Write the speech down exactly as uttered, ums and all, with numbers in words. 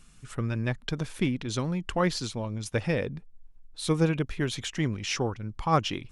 from the neck to the feet is only twice as long as the head, so that it appears extremely short and podgy.